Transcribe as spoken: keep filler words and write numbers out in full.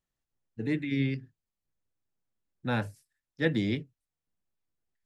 Jadi di, nah, jadi